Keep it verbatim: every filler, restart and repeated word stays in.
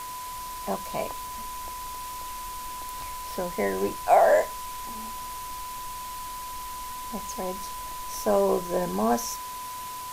Okay. So here we are. That's right. So the most